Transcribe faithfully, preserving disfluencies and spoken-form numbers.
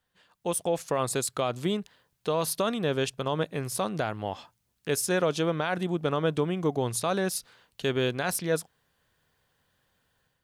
اسقف فرانسیس گادوین داستانی نوشت به نام انسان در ماه. قصه راجع به مردی بود به نام دومینگو گونسالس که به نسلی از